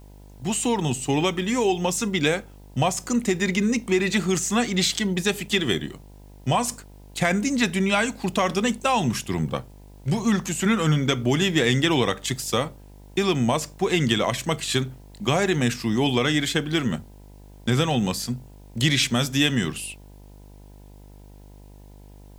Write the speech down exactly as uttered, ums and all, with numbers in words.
Bu sorunun sorulabiliyor olması bile Musk'ın tedirginlik verici hırsına ilişkin bize fikir veriyor. Musk kendince dünyayı kurtardığına ikna olmuş durumda. Bu ülküsünün önünde Bolivya engel olarak çıksa, Elon Musk bu engeli aşmak için gayrimeşru yollara girişebilir mi? Neden olmasın? Girişmez diyemiyoruz.